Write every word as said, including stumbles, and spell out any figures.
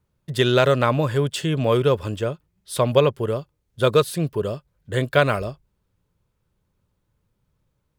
ଜିଲ୍ଲାର ନାମ ହେଉଛି ମୟୂରଭଞ୍ଜ, ସମ୍ବଲପୁର, ଜଗତସିଂହପୁର, ଢେଙ୍କାନାଳ